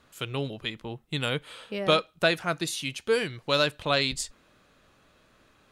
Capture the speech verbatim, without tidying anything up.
for normal people, you know. Yeah. But they've had this huge boom where they've played